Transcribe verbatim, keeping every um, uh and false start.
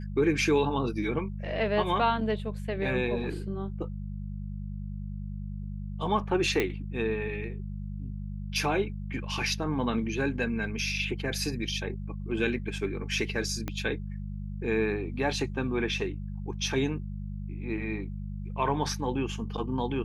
Böyle bir şey olamaz diyorum. Evet, Ama ben de çok seviyorum e, kokusunu. ama tabii şey e, çay gü- haşlanmadan güzel demlenmiş şekersiz bir çay. Bak özellikle söylüyorum şekersiz bir çay. E, gerçekten böyle şey o çayın e, aromasını alıyorsun, tadını alıyorsun.